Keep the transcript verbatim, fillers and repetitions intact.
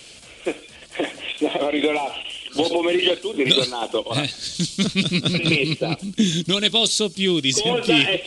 no, ritornato. Buon pomeriggio a tutti, ritornato. Ora. Non ne posso più di sentire.